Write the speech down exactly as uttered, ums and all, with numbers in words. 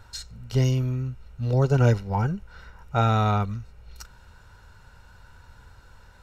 game more than I've won. Um,